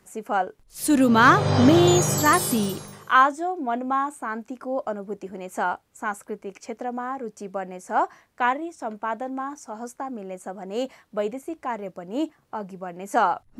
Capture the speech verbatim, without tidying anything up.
राशिफल। सुरुमा मेष राशि। आज मनमा शान्तिको अनुभूति हुनेछ। सांस्कृतिक क्षेत्रमा रुचि बढ्नेछ। कार्य सम्पादनमा सहजता मिल्नेछ भने वैदेशिक कार्य पनि अघि बढ्नेछ।